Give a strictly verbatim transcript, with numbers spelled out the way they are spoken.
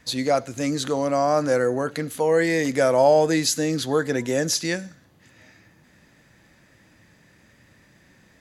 So you got the things going on that are working for you. You got all these things working against you.